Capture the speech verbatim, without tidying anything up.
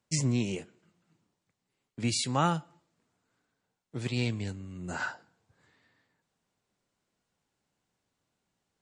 жизни весьма временно.